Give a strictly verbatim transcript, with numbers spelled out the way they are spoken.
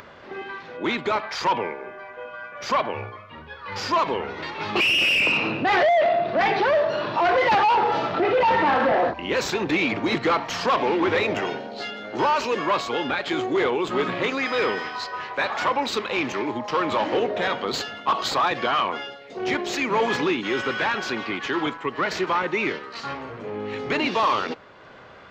We've got trouble. Trouble. Trouble. Mary, Rachel, on the double. Pick it up now, girl. Yes, indeed. We've got trouble with angels. Rosalind Russell matches Wills with Haley Mills, that troublesome angel who turns a whole campus upside down. Gypsy Rose Lee is the dancing teacher with progressive ideas. Benny Barnes